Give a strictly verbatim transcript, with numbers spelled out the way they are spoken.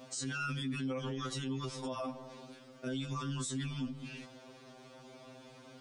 الإسلام بالعروة الوثقى. أيها المسلمون،